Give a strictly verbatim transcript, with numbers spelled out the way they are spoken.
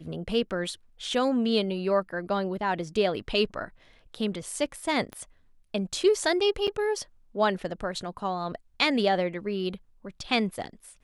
evening papers, show me a New Yorker going without his daily paper, came to six cents, and two Sunday papers, one for the personal column and the other to read, were ten cents.